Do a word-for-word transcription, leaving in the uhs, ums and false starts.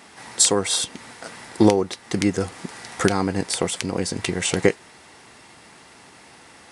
source load to be the predominant source of noise into your circuit.